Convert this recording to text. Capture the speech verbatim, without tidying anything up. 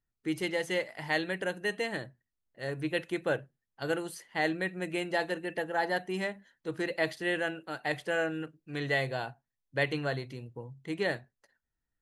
पीछे जैसे हेलमेट रख देते हैं विकेट कीपर, अगर उस हेलमेट में गेंद जाकर के टकरा जाती है तो फिर एक्स्ट्रा रन एक्स्ट्रा रन मिल जाएगा बैटिंग वाली टीम को, ठीक है।